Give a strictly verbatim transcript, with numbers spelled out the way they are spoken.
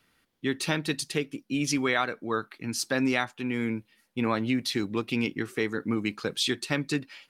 you're tempted to take the easy way out at work and spend the afternoon, you know, on YouTube looking at your favorite movie clips. You're tempted